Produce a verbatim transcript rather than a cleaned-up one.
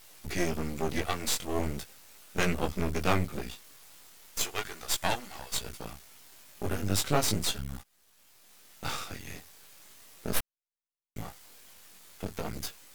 kehren, wo die Angst wohnt, wenn auch nur gedanklich. Zurück in das Baumhaus etwa. Oder in das Klassenzimmer. Ach je, das Verdammt.